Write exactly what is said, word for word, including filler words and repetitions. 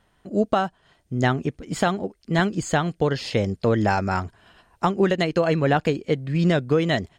upa ng isang, ng isang porsyento lamang. Ang ulat na ito ay mula kay Edwina Goynan